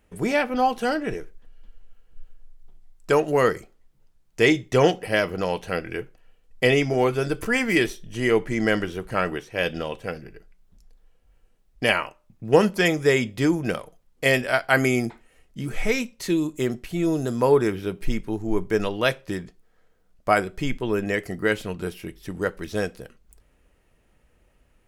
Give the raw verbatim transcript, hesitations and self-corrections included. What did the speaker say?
We have an alternative. Don't worry. They don't have an alternative any more than the previous G O P members of Congress had an alternative. Now, one thing they do know, and I, I mean, you hate to impugn the motives of people who have been elected by the people in their congressional districts to represent them.